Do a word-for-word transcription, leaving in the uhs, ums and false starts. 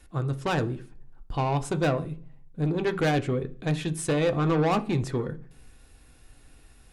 on the Flyleaf, Paul Savelli, an undergraduate, I should say on a walking tour.